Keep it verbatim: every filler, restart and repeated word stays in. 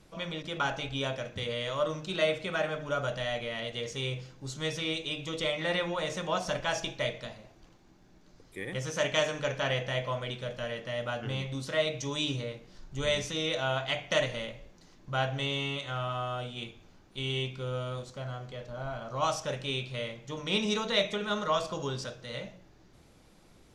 में मिलके बातें किया करते हैं और उनकी लाइफ के बारे में पूरा बताया गया है। जैसे उसमें से एक जो चैंडलर है वो ऐसे बहुत सरकास्टिक टाइप का है, okay. ऐसे सरकाज़म करता रहता है, कॉमेडी करता रहता है। बाद में दूसरा एक जोई है जो ऐसे एक्टर है। बाद में आ, ये एक उसका नाम क्या था, रॉस करके एक है जो मेन हीरो। तो एक्चुअल में हम रॉस को बोल सकते हैं,